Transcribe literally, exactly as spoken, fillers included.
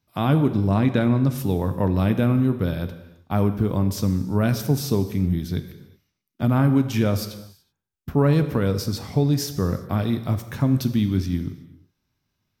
I would lie down on the floor or lie down on your bed. I would put on some restful soaking music, and I would just pray a prayer that says, Holy Spirit, I have come to be with you.